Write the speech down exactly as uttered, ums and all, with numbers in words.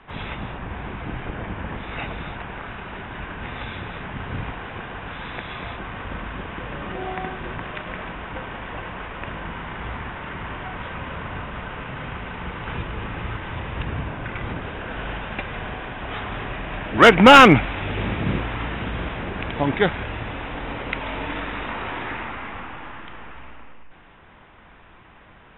Red man! Thank you.